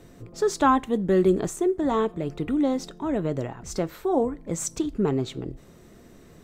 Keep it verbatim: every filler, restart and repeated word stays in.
So start with building a simple app like to-do list or a weather app. Step four is state management.